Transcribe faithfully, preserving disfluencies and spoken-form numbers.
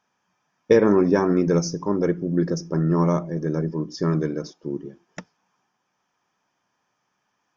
Erano gli anni della Seconda Repubblica Spagnola e della rivoluzione delle Asturie.